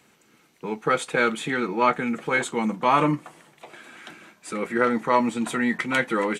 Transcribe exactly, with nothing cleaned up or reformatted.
Little press tabs here that lock it into place go on the bottom. So if you're having problems inserting your connector, always